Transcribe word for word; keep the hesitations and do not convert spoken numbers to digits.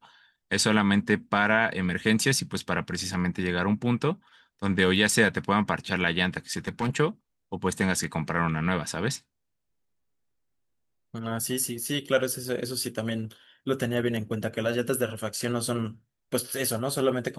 es solamente para emergencias y pues para precisamente llegar a un punto donde o ya sea te puedan parchar la llanta que se te ponchó o pues tengas que comprar una nueva, ¿sabes? Ah, sí, sí, sí, claro, eso, eso eso sí también lo tenía bien en cuenta, que las llantas de refacción no son, pues eso, ¿no? Solamente